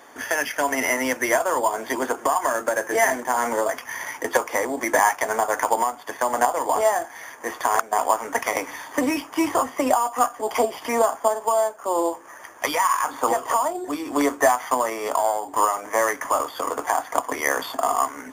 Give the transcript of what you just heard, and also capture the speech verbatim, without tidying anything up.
finish filming any of the other ones. It was a bummer, but at the yeah. same time we were like, it's okay, we'll be back in another couple months to film another one. Yeah. This time that wasn't the case. So do you, do you sort of see our Pats encased you outside of work, or? Yeah, absolutely. Do you have time? We, we have definitely all grown very close over the past couple of years. Um,